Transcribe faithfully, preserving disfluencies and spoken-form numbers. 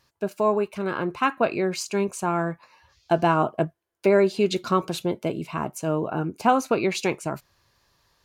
before we kind of unpack what your strengths are, about a very huge accomplishment that you've had. So um, tell us what your strengths are.